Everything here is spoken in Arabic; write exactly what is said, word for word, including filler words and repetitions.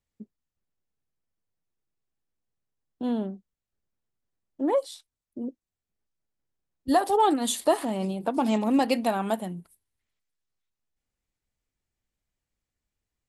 امم. ماشي. لا طبعا انا شفتها، يعني طبعا هي مهمة جدا عامة.